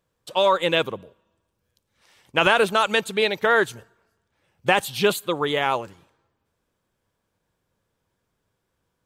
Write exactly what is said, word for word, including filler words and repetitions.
are inevitable. Now, that is not meant to be an encouragement. That's just the reality.